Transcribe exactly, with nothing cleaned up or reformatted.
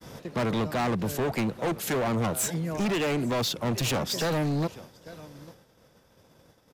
waar de lokale bevolking ook veel aan had. Iedereen was enthousiast.